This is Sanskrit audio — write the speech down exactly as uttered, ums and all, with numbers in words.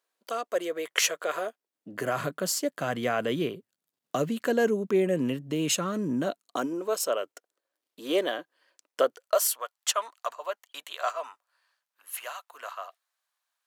गुणवत्तापर्यवेक्षकः ग्राहकस्य कार्यालये अविकलरूपेण निर्देशान् न अन्वसरत्, येन तत् अस्वच्छम् अभवत् इति अहं व्याकुलः।